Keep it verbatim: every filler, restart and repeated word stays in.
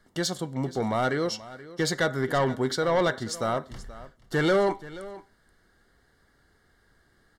και σε αυτό που μου είπε ο Μάριος και σε κάτι δικά μου που ήξερα, όλα κλειστά. Και λέω,